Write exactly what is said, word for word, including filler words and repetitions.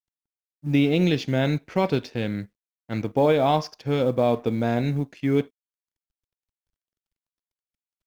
The Englishman prodded him, and the boy asked her about the man who cured